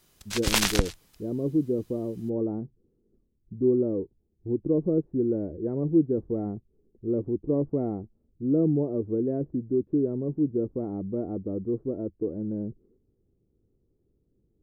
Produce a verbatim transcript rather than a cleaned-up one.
dze ŋgɔ yameŋudzeƒe mɔ la do le ŋutrɔƒe si le yameŋudzeƒea. Le ŋutrɔƒea, lé mɔ evelia si do tso yameŋudzeƒea abe agbadroƒe etɔ̃ ene.